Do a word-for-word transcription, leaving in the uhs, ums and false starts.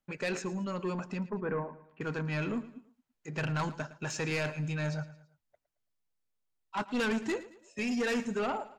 mitad del segundo no tuve más tiempo, pero quiero terminarlo. Eternauta, la serie argentina esa. Ah, ¿tú la viste? Sí, ¿ya la viste toda?